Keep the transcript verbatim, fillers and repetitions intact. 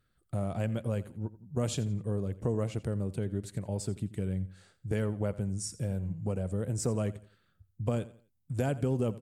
Uh, I met, like R- Russian or like pro-Russia paramilitary groups can also keep getting their weapons and whatever. And so like, but that buildup